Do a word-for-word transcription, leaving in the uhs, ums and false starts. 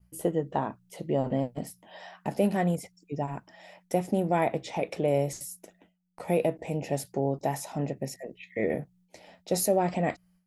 considered that, to be honest. I think I need to do that. Definitely write a checklist, create a Pinterest board. That's one hundred percent true. Just so I can actually